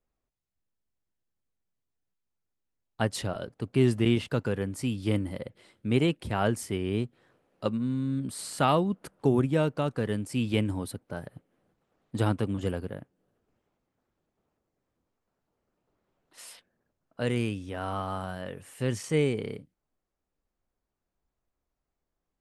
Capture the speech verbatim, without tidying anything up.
अच्छा, तो किस देश का करेंसी येन है? मेरे ख्याल से अम, साउथ कोरिया का करेंसी येन हो सकता है, जहाँ तक मुझे लग रहा है। अरे यार, फिर से।